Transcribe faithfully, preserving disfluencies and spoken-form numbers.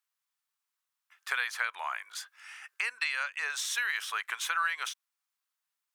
Today's headlines. India is seriously considering a